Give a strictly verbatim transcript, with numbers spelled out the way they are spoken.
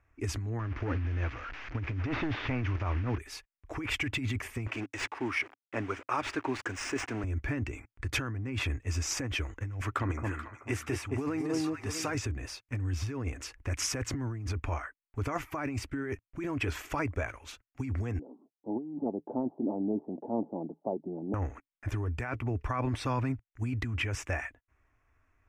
is more important than ever. When conditions change without notice, quick strategic thinking is crucial. And with obstacles consistently impending, determination is essential in overcoming them. It's this willingness, decisiveness, and resilience that sets Marines apart. With our fighting spirit, we don't just fight battles, we win them. Marines are the constant our nation counts on to fight the unknown. And through adaptable problem solving, we do just that.